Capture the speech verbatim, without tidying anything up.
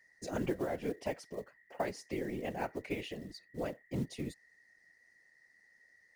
His undergraduate textbook, Price Theory and Applications, went into